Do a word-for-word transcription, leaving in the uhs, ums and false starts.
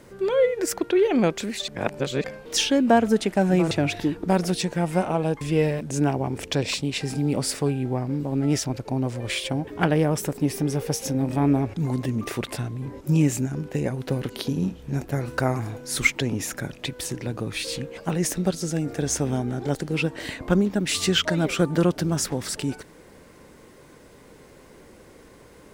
No i dyskutujemy oczywiście. Garderzyk. Trzy bardzo ciekawe bardzo, książki. Bardzo ciekawe, ale dwie znałam wcześniej, się z nimi oswoiłam, bo one nie są taką nowością. Ale ja ostatnio jestem zafascynowana młodymi twórcami. Nie znam tej autorki, Natalka Suszczyńska, Chipsy dla gości, ale jestem bardzo zainteresowana, dlatego że pamiętam ścieżkę na przykład Doroty Masłowskiej,